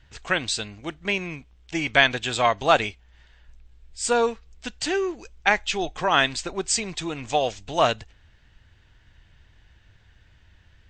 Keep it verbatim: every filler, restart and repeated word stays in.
crimson would mean the bandages are bloody. So the two actual crimes that would seem to involve blood